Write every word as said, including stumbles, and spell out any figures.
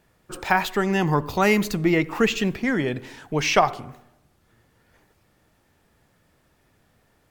pastoring them, her claims to be a Christian period, was shocking.